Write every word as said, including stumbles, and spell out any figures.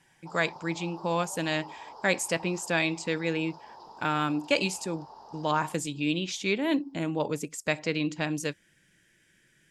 great bridging course and a great stepping stone to really um, get used to life as a uni student and what was expected in terms of